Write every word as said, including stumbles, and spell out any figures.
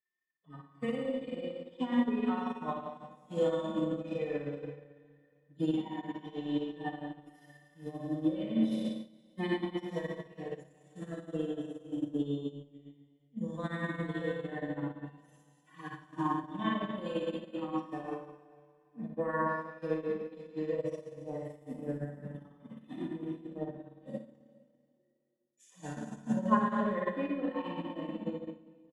After it can be helpful to still improve the energy of your lineage and because some of these can be learned behavior have automatically and also work to do this with your so we'll have to repeat what I